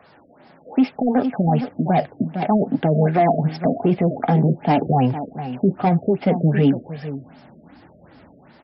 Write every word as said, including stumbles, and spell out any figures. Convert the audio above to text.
We started twice, but felt there were a lot of spectators on the sideline who completed the race.